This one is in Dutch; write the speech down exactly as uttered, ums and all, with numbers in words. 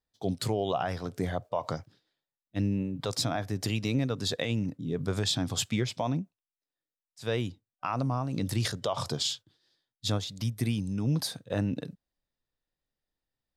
controle eigenlijk te herpakken. En dat zijn eigenlijk de drie dingen. Dat is één, je bewustzijn van spierspanning. Twee, ademhaling. En drie, gedachtes. Dus als je die drie noemt en